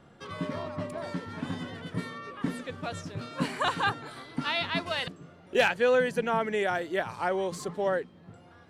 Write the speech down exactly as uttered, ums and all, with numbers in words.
That's a good question. I, I would. Yeah, if Hillary's the nominee, I yeah, I will support